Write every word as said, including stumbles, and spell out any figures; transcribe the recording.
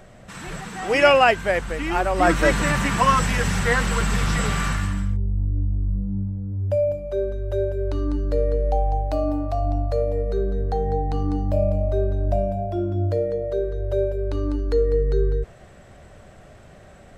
We don't like vaping. Do you, I don't do like vaping. Do you think Nancy Pelosi is scared to impeach you?